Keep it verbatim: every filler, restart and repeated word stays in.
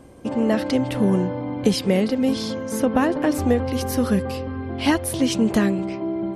Nach dem Ton. Ich melde mich sobald als möglich zurück. Herzlichen Dank.